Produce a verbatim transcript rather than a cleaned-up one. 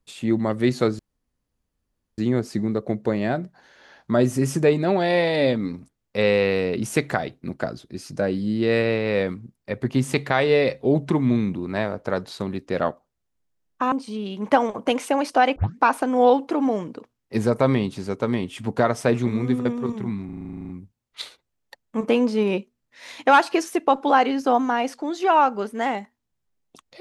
Assisti uma vez sozinho, a segunda acompanhado. Mas esse daí não é, é Isekai, no caso. Esse daí é. É porque Isekai é outro mundo, né? A tradução literal. Ah, entendi. Então, tem que ser uma história que passa no outro mundo. Exatamente, exatamente. Tipo, o cara sai de um mundo e vai para outro Hum, mundo. entendi. Eu acho que isso se popularizou mais com os jogos, né?